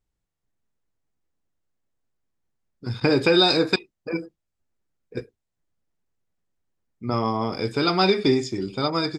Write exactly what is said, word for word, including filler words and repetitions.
Esa es la, esa- es- es- no, esa es la más difícil, esa es la más difícil.